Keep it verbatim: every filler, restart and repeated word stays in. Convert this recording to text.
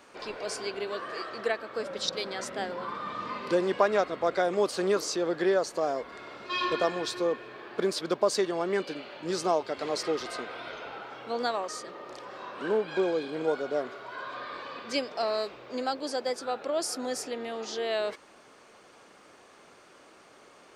Какие после игры? Вот игра какое впечатление оставила? Да непонятно, пока эмоций нет, все в игре оставил. Потому что, в принципе, до последнего момента не знал, как она сложится. Волновался? Ну, было немного, да. Дим, э, не могу задать вопрос с мыслями уже...